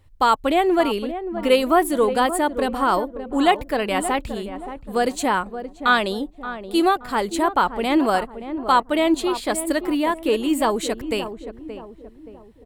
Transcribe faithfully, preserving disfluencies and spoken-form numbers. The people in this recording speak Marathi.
पापण्यांवरील ग्रेव्हज रोगाचा प्रभाव उलट करण्यासाठी वरच्या आणि किंवा खालच्या पापण्यांवर पापण्यांची शस्त्रक्रिया केली जाऊ शकते.